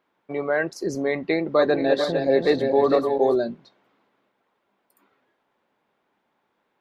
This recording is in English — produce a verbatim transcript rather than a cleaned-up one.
The monument is maintained by the National Heritage Board of Poland.